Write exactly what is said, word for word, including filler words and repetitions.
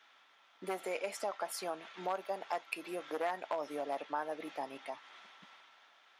Desde esta ocasión, Morgan adquirió gran odio a la Armada británica.